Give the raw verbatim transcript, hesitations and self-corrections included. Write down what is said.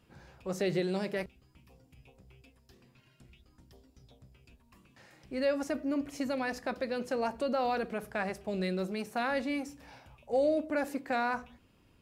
Ou seja, ele não requer... E daí você não precisa mais ficar pegando o celular toda hora para ficar respondendo as mensagens ou para ficar